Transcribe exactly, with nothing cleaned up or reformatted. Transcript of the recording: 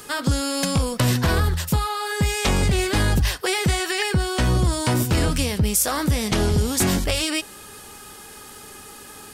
my blue. I'm falling in love with every move. You give me something to lose, baby.